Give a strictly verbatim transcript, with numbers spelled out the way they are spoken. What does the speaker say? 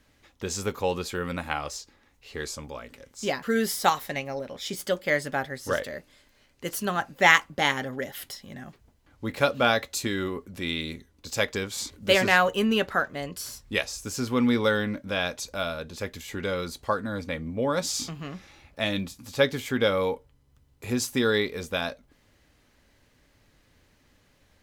This is the coldest room in the house. Here's some blankets. Yeah, Prue's softening a little. She still cares about her sister. Right. It's not that bad a rift, you know. We cut back to the detectives. They this are is... now in the apartment. Yes, this is when we learn that uh, Detective Trudeau's partner is named Morris. Mm-hmm. And Detective Trudeau, his theory is that